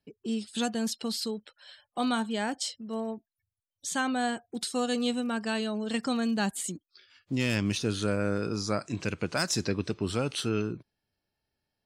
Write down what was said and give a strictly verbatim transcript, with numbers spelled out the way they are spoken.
ich w żaden sposób omawiać, bo same utwory nie wymagają rekomendacji. Nie, myślę, że za interpretację tego typu rzeczy